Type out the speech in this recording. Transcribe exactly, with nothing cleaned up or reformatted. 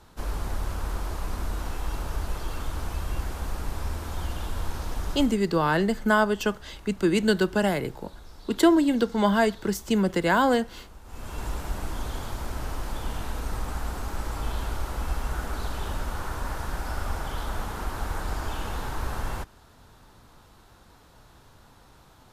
індивідуальних навичок відповідно до переліку. У цьому їм допомагають прості матеріали